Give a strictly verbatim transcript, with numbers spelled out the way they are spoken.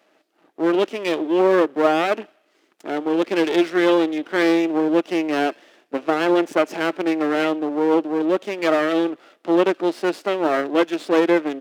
We're looking at war abroad. Um, we're looking at Israel and Ukraine. We're looking at the violence that's happening around the world. We're looking at our own political system, our legislative and